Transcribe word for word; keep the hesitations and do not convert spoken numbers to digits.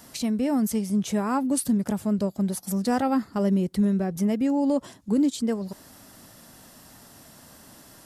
Шембе он сегизинчи август. Микрофондо Кундуз Кызылжарова, ал эми Түмөнбай Абдинабий уулу күн ичинде болгон.